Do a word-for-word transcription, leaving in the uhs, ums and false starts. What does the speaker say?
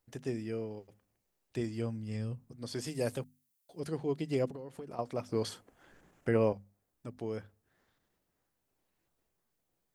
¿Te, te dio, te dio miedo? No sé si ya este otro juego que llegué a probar fue el Outlast dos, pero no pude.